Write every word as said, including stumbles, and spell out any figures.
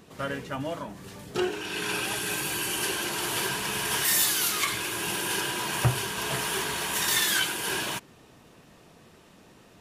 Para el chamorro.